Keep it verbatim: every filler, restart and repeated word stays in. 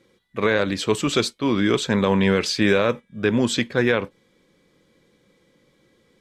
Realizó sus estudios en la Universidad de Música y Artes.